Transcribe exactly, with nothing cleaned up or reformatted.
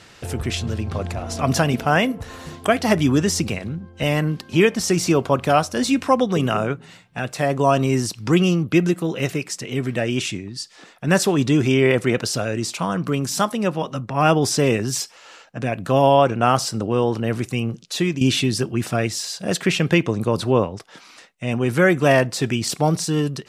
For Christian Living Podcast. I'm Tony Payne. Great to have you with us again. And here at the C C L Podcast, as you probably know, our tagline is bringing biblical ethics to everyday issues. And that's what we do here every episode, is try and bring something of what the Bible says about God and us and the world and everything to the issues that we face as Christian people in God's world. And we're very glad to be sponsored